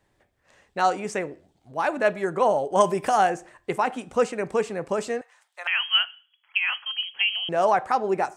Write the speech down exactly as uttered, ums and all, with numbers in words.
Now you say, why would that be your goal? Well, because if I keep pushing and pushing and pushing, and I know I probably got